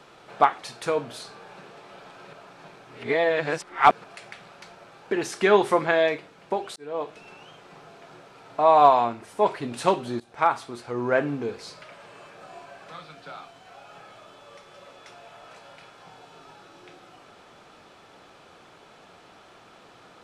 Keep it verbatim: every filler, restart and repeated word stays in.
Back to Tubbs. Yes. Bit of skill from Haig. Fucks it up. Oh, and fucking Tubbs' pass was horrendous. Rosenthal.